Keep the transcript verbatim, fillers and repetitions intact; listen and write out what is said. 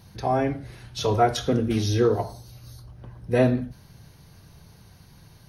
time, so that's going to be zero. Then